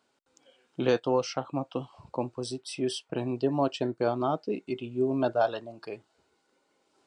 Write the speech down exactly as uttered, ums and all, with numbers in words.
Lietuvos šachmatų kompozicijų sprendimo čempionatai ir jų medalininkai.